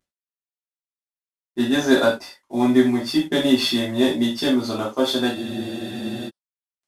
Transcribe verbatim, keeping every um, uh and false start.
yagize ati ubu ndi mu ikipe nishimye ni icyemezo nafashe nagiye